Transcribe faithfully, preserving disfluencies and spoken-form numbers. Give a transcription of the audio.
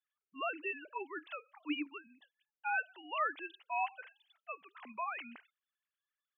London overtook Cleveland as the largest office of the combined